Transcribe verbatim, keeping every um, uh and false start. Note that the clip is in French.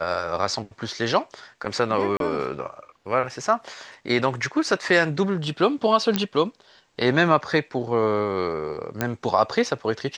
euh, rassemble plus les gens, comme ça, dans, D'accord. euh, dans- voilà, c'est ça. Et donc, du coup, ça te fait un double diplôme pour un seul diplôme. Et même après, pour, euh, même pour après, ça pourrait être